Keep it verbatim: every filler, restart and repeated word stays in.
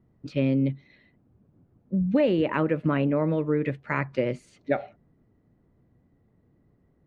way out of my normal route of practice. Yep.